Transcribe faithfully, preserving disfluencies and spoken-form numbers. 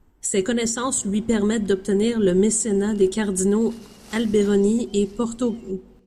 Ces connaissances lui permettent d'obtenir le mécénat des cardinaux Alberoni et Portoghini.